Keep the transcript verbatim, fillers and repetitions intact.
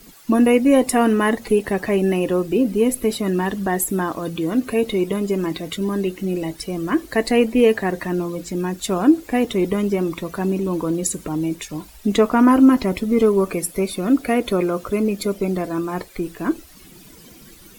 Mondo idhi e taon mar Thika ka in Nairobi, dhi e stesen mar bas ma Odeon, kaeto idonje matatu mondik ni Latema, kata idhi e kar kano weche machon, kaeto idonje mtoka miluongo ni Super Metro. Mtoka mar matatu biro wuok e stesen, kaeto olokre michope ndara mar Thika.